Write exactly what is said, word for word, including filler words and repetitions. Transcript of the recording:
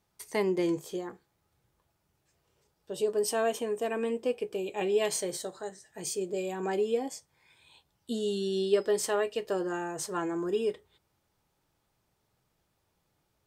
ascendencia. Pues yo pensaba sinceramente que te, había seis hojas así de amarillas y yo pensaba que todas van a morir.